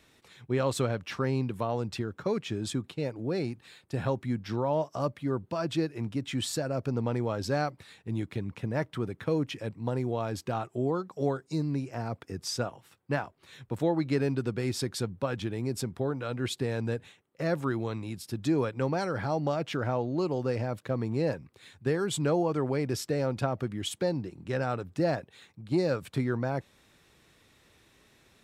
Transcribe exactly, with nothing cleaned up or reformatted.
We also have trained volunteer coaches who can't wait to help you draw up your budget and get you set up in the MoneyWise app. And you can connect with a coach at money wise dot org or in the app itself. Now, before we get into the basics of budgeting, it's important to understand that everyone needs to do it, no matter how much or how little they have coming in. There's no other way to stay on top of your spending, get out of debt, give to your max.